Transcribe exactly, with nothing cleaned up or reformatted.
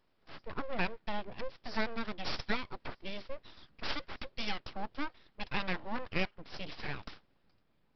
Im Umland bilden insbesondere die Stauabrwiesen geschützte Biotope mit einer hohen Artenvielfalt.